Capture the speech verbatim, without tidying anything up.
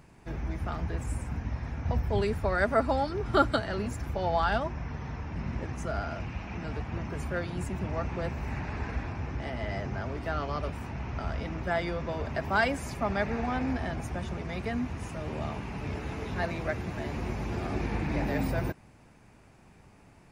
We found this hopefully forever home, at least for a while. It's uh, you know, the group is very easy to work with, and uh, we got a lot of uh, invaluable advice from everyone, and especially Megan. So um, we highly recommend um, yeah, their service.